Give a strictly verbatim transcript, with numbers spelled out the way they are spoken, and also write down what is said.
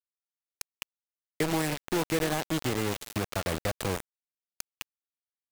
ĩmwe kuongerera igĩrĩ cio Kagai Gato.